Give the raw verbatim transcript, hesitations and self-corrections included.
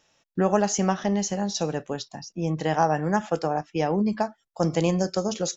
Luego las imágenes eran sobrepuestas y entregaban una fotografía única conteniendo todos los